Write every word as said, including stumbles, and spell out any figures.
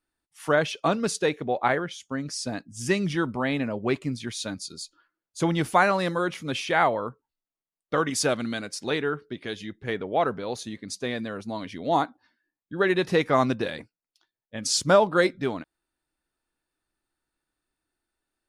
fresh, unmistakable Irish Spring scent zings your brain and awakens your senses. So when you finally emerge from the shower thirty-seven minutes later, because you pay the water bill so you can stay in there as long as you want, you're ready to take on the day and smell great doing it.